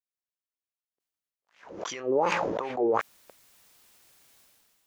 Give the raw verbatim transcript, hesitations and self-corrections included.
Кино Того.